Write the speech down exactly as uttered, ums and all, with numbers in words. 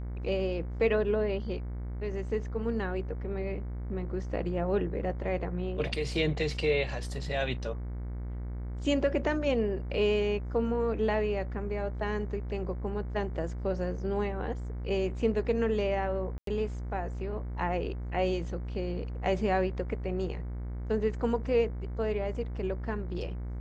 eh, pero lo dejé. Entonces es como un hábito que me, me gustaría volver a traer a mi ¿Por vida. qué sientes que dejaste ese hábito? Siento que también eh, como la vida ha cambiado tanto y tengo como tantas cosas nuevas, eh, siento que no le he dado el espacio a, e- a eso que, a ese hábito que tenía. Entonces como que podría decir que lo cambié.